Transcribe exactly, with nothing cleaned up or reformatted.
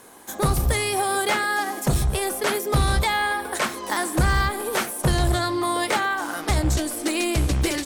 Мости горять, если с моря, та знай, це гра моя, менше світ, більше